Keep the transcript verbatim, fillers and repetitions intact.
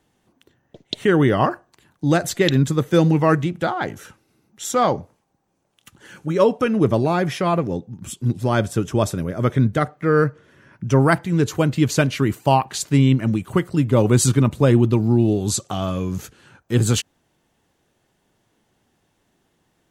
Here we are. Let's get into the film with our deep dive. So, we open with a live shot of, well, live to, to us anyway, of a conductor directing the twentieth Century Fox theme, and we quickly go, this is going to play with the rules of, it is a